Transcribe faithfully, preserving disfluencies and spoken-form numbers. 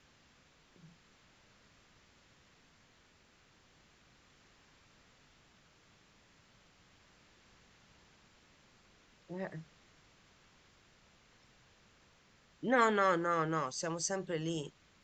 Eh. No, no, no, no, siamo sempre lì.